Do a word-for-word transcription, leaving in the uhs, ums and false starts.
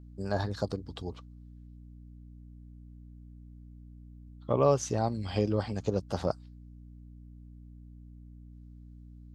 ان الاهلي خد البطولة. خلاص يا عم، حلو، احنا كده اتفقنا.